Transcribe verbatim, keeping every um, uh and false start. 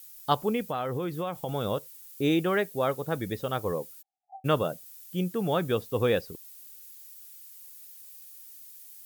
আপুনি পাৰ হৈ যোৱাৰ সময়ত এইদৰে কোৱাৰ কথা বিবেচনা কৰক, ধন্যবাদ, কিন্তু মই ব্যস্ত হৈ আছো।